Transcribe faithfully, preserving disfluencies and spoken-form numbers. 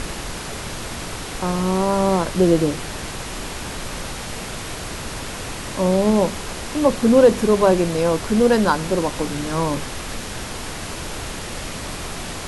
아, 네네네. 어, 한번 그 노래 들어봐야겠네요. 그 노래는 안 들어봤거든요.